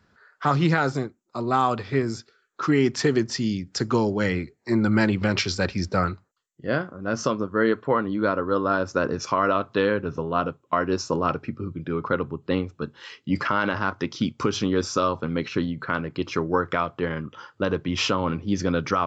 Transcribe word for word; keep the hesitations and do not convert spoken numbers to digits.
how he hasn't allowed his creativity to go away in the many ventures that he's done. Yeah, and that's something very important. You got to realize that it's hard out there. There's a lot of artists, a lot of people who can do incredible things, but you kind of have to keep pushing yourself and make sure you kind of get your work out there and let it be shown. And he's going to drop